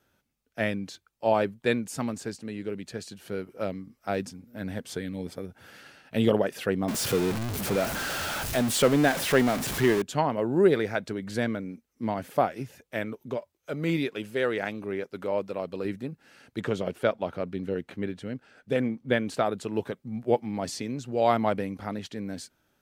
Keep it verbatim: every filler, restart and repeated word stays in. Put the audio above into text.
and I then someone says to me, you've got to be tested for um, AIDS and, and Hep C and all this other, and you've got to wait three months for the, for that. And so in that three-month period of time, I really had to examine my faith and got immediately very angry at the God that I believed in because I felt like I'd been very committed to him. Then then started to look at what were my sins, why am I being punished in this